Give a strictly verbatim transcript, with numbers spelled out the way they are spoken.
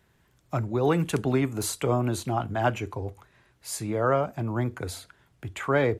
Unwilling to believe the stone is not magical, Sierra and Rinkus betray